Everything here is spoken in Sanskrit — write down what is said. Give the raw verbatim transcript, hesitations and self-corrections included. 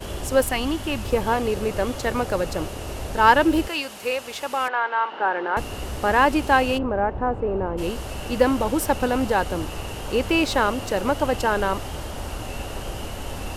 स्वसैनिकेभ्यः निर्मितं चर्मकवचम्। प्रारम्भिकयुद्धे विषबाणानां कारणात् पराजितायै मराठासेनायै इदं बहु सफलं जातम्। एतेषां चर्मकवचानां